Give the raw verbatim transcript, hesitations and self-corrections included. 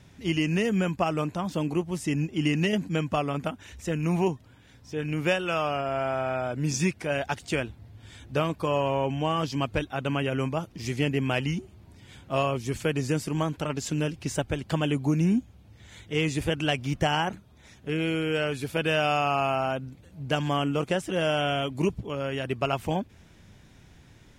Il est né même pas longtemps, son groupe, c'est, il est né même pas longtemps, c'est nouveau, c'est une nouvelle euh, musique euh, actuelle. Donc euh, moi je m'appelle Adama Yalomba, je viens de Mali, euh, je fais des instruments traditionnels qui s'appellent Kamalegoni et je fais de la guitare, et, euh, je fais de, euh, dans mon, l'orchestre euh, groupe, il euh, y a des balafons.